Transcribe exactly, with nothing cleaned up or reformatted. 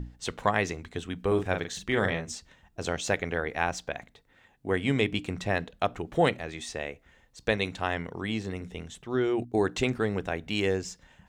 surprising because we both have experience as our secondary aspect, where you may be content up to a point, as you say, spending time reasoning things through or tinkering with ideas,